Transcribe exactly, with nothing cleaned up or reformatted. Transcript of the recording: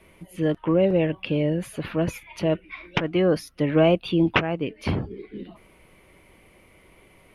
The Greywalkers first produced writing credit.